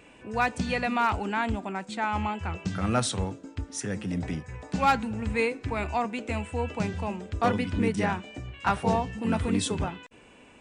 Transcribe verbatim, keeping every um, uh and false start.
Waati yɛlɛma o n'a ɲɔgɔnna caman kan. K'an lasɔrɔ sira kelen pe. w w w point orbite info point com Orbite Media. A fɔ kunnafoni soba.